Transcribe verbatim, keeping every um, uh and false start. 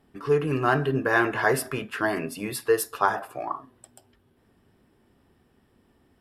including London-bound high-speed trains, use this platform.